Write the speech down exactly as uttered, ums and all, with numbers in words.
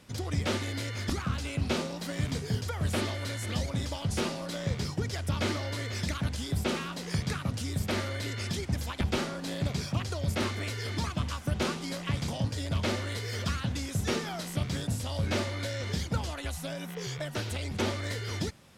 To the enemy, crawling, moving, very slowly, slowly but surely. We get our glory, gotta keep strong, gotta keep sturdy, keep the fire burning, and don't stop it. Mama Africa, here I come in a hurry. All these years have been so lonely. Don't worry yourself, everything gory.